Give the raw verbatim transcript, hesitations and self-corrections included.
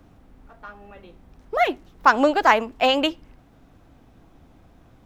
เอาตังค์มาดิไม่ฝั่งมึงก็จ่ายเองดิ